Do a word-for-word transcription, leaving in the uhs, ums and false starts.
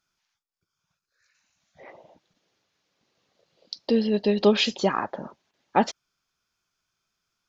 对对对，都是假的。而且